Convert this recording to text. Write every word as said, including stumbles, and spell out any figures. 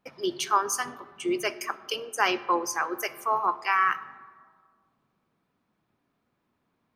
列創新局主席及經濟部首席科學家